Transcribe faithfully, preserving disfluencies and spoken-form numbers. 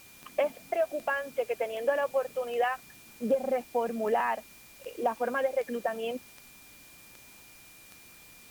es preocupante que teniendo la oportunidad de reformular la forma de reclutamiento